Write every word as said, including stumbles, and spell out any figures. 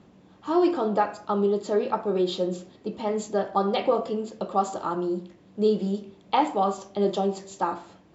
how we conduct our military operations depends the on networkings across the army navy air force and the joint staff